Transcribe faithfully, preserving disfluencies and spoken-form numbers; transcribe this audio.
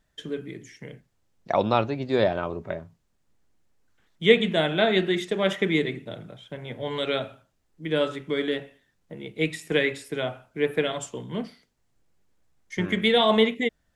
açılır diye düşünüyorum. Ya onlar da gidiyor yani Avrupa'ya. Ya giderler ya da işte başka bir yere giderler. Hani onlara birazcık böyle hani ekstra ekstra referans olunur. Çünkü Hmm. biri Amerika